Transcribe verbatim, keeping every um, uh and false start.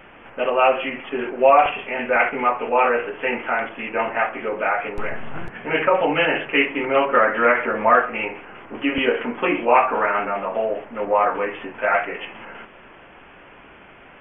that allows you to wash and vacuum up the water at the same time so you don't have to go back and rinse. In a couple minutes, Casey Milker, our Director of Marketing, will give you a complete walk around on the whole No Water Wasted package.